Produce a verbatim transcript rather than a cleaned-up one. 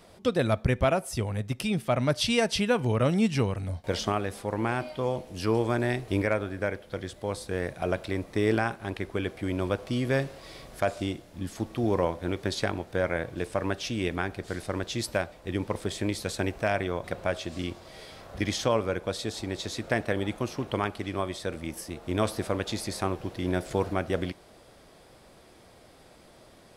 della preparazione di chi in farmacia ci lavora ogni giorno. Personale formato, giovane, in grado di dare tutte le risposte alla clientela, anche quelle più innovative. Infatti il futuro che noi pensiamo per le farmacie, ma anche per il farmacista, è di un professionista sanitario capace di di risolvere qualsiasi necessità in termini di consulto, ma anche di nuovi servizi. I nostri farmacisti stanno tutti in forma di abilità.